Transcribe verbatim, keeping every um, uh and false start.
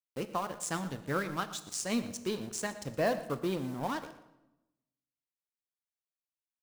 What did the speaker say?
They thought it sounded very much the same as being sent to bed for being naughty.